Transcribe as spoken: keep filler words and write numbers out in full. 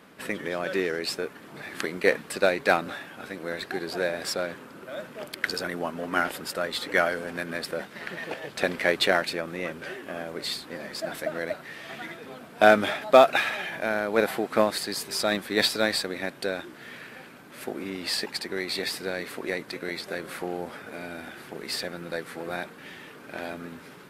I think the idea is that if we can get today done, I think we're as good as there. So, because there's only one more marathon stage to go, and then there's the ten K charity on the end, uh, which you know is nothing really. Um, but uh, weather forecast is the same for yesterday. So we had uh, forty-six degrees yesterday, forty-eight degrees the day before, uh, forty-seven the day before that. Um,